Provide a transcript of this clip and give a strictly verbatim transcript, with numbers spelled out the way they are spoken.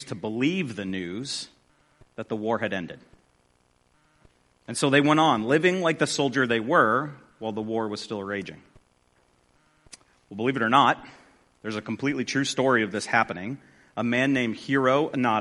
to believe the news that the war had ended. And so they went on, living like the soldier they were while the war was still raging. Well, believe it or not, there's a completely true story of this happening. A man named Hiro Onoda